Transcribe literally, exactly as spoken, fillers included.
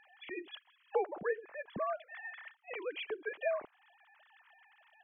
It's oh, it's it's not. Hey, let's ship it down.